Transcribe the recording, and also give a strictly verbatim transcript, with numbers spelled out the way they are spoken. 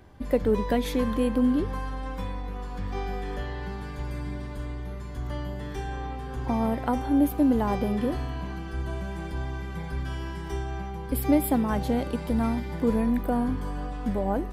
कटोरी का शेप दे दूंगी और अब हम इसमें मिला देंगे। इसमें समा जाए इतना पूरण का बॉल।